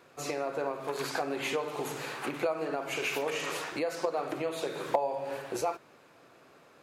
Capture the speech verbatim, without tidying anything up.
Na temat pozyskanych środków i plany na przyszłość. Ja składam wniosek o zaproszenie